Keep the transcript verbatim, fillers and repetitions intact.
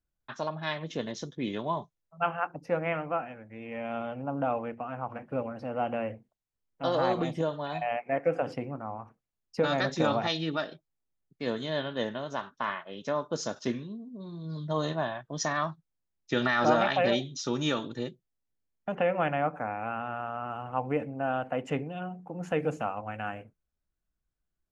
À, sang năm hai mới chuyển đến Xuân Thủy đúng không? Năm hai trường em nó vậy, bởi vì ờ, năm đầu thì bọn em học đại cương nó sẽ ra đây, năm Ờ hai ờ bọn em bình sẽ thường mà. đây cơ sở chính của nó. Trường Mà này các nó kiểu trường vậy. hay như vậy, kiểu như là nó để nó giảm tải cho cơ sở chính thôi ấy mà không sao. Trường nào Vâng, giờ em anh thấy thấy số nhiều cũng thế. em thấy ngoài này có cả học viện ờ, tài chính nữa cũng xây cơ sở ở ngoài này.